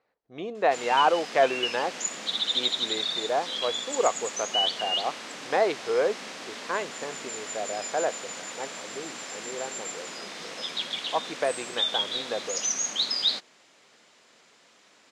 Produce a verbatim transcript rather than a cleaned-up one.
Minden járókelőnek épülésére vagy szórakoztatására mely hölgy és hány centiméterrel feledkezett meg a női személyen megőrzésére. Aki pedig netán mindebből